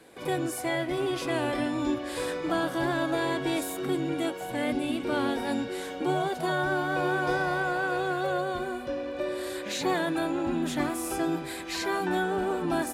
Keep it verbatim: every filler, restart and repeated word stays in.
Sevgi jarın, bağala beş gündük fani bağın bota. Şanım jasın, şanılmaz